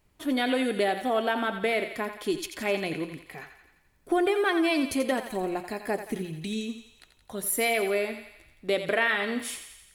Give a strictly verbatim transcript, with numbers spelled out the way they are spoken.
To nyalo yudo athola maber ka kech kae Nairobi ka. Kuonde mang'eny tedo athola kaka three D, Kosewe, The Branch,